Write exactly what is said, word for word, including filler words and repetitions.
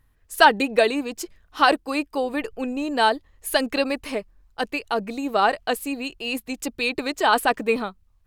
ਸਾਡੀ ਗਲੀ ਵਿੱਚ ਹਰ ਕੋਈ ਕੋਵਿਡ ਉੱਨੀ ਨਾਲ ਸੰਕਰਮਿਤ ਹੈ ਅਤੇ ਅਗਲੀ ਵਾਰ ਅਸੀਂ ਵੀ ਇਸ ਦੀ ਚਪੇਟ ਵਿੱਚ ਆ ਸਕਦੇ ਹਾਂ।